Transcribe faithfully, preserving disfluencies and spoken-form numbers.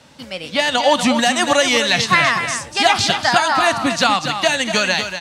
Yəni o cümləni bura yerləşdirəcəksiniz. Yaxşı, konkret bir cavabdır. Gəlin görək.